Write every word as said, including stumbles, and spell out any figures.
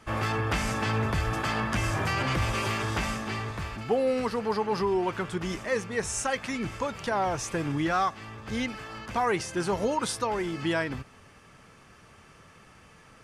Bonjour, bonjour, bonjour. Welcome to the S B S Cycling Podcast, and we are in Paris. There's a whole story behind